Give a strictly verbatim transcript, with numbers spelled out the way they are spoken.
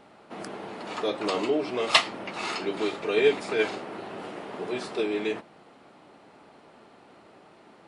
как нам нужно, в любых проекциях выставили.